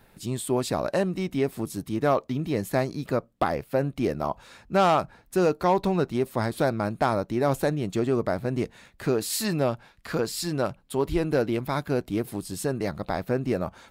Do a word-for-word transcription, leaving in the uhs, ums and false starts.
已经缩小了 ，M D 跌幅只跌掉 零点三一 个百分点哦。那这个高通的跌幅还算蛮大的，跌到 三点九九 个百分点。可是呢，可是呢，昨天的联发科跌幅只剩两个百分点了、哦。